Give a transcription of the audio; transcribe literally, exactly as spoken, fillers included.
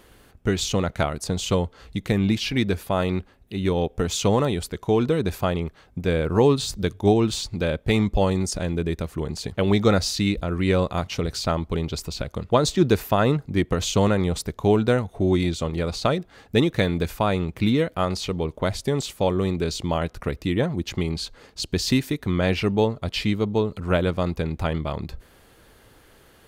persona cards. And so you can literally define your persona, your stakeholder, defining the roles, the goals, the pain points, and the data fluency. And we're gonna see a real actual example in just a second. Once you define the persona and your stakeholder, who is on the other side, then you can define clear, answerable questions following the SMART criteria, which means specific, measurable, achievable, relevant, and time-bound.